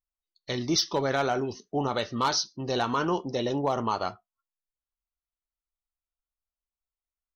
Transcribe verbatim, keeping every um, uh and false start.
El disco verá la luz una vez más de la mano de Lengua Armada.